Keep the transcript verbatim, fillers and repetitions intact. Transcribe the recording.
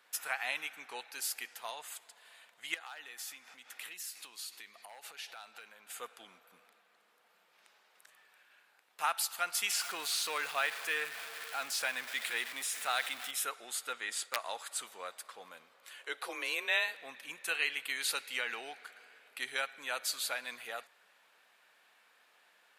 des dreieinigen Gottes getauft. Wir alle sind mit Christus, dem Auferstandenen, verbunden. Papst Franziskus soll heute an seinem Begräbnistag in dieser Ostervesper auch zu Wort kommen. Ökumene und interreligiöser Dialog gehörten ja zu seinen Herzen.